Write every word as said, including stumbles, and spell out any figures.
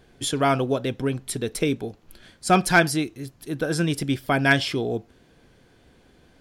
surrounding what they bring to the table. Sometimes it it doesn't need to be financial or